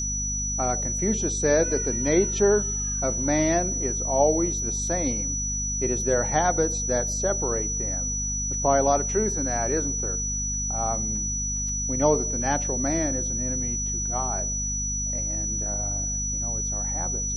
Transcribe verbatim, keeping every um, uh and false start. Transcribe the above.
Uh, Confucius said that the nature of man is always the same. It is their habits that separate them. There's probably a lot of truth in that, isn't there? Um, we know that the natural man is an enemy to God. And, uh, you know, it's our habits.